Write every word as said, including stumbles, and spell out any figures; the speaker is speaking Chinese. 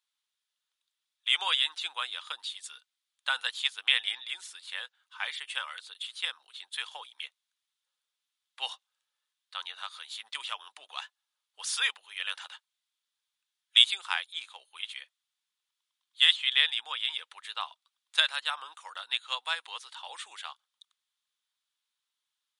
李默吟尽管也恨妻子，但在妻子面临临死前，还是劝儿子去见母亲最后一面。不，当年他狠心丢下我们不管，我死也不会原谅他的。李星海一口回绝。也许连李默吟也不知道，在他家门口的那棵歪脖子桃树上，